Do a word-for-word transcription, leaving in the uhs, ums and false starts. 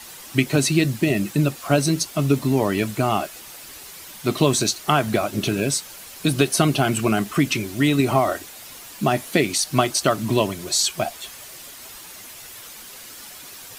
because he had been in the presence of the glory of God. The closest I've gotten to this is that sometimes when I'm preaching really hard, my face might start glowing with sweat.